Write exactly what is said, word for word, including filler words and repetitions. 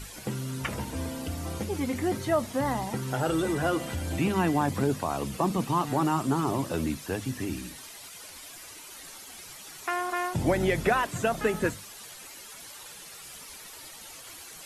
You did a good job there. I had a little help. D I Y Profile Bumper Part one out now, only thirty p. When you got something to...